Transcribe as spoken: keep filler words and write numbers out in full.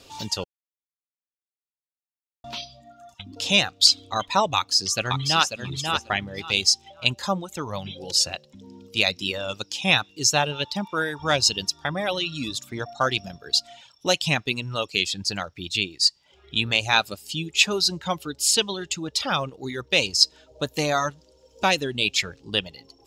until... Camps are PAL boxes that are boxes not that are used not for primary base and come with their own rule set. The idea of a camp is that of a temporary residence primarily used for your party members, like camping in locations in R P Gs. You may have a few chosen comforts similar to a town or your base, but they are, by their nature, limited.